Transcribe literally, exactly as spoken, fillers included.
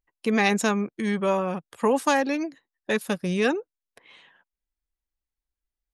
gemeinsam über Profiling referieren.